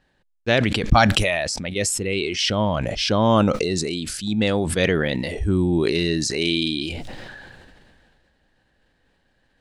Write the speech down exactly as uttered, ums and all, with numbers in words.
The Advocate Podcast. My guest today is Sean. Sean is a female veteran who is a